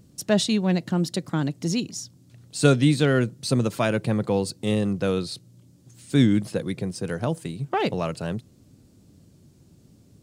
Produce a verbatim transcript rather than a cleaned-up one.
especially when it comes to chronic disease. So these are some of the phytochemicals in those foods that we consider healthy right. a lot of times.